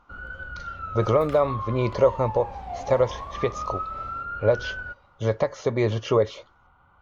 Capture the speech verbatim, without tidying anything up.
Wyglądam w niej trochę po staroświecku, lecz że tak sobie życzyłeś.